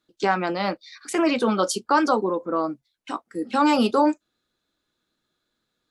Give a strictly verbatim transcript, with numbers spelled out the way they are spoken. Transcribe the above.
있게 하면은 학생들이 좀 더 직관적으로 그런 평, 그 평행이동